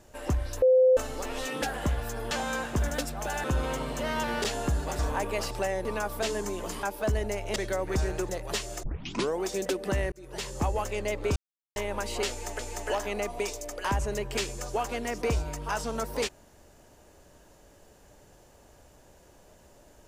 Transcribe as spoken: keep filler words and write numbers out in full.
I guess she playing, you're not feeling me. I fell in that big girl, we can do that. Girl, we can do plan B. I walk in that bitch, playing my shit. Walk in that bitch, eyes on the kick. Walk in that bitch, eyes on the feet.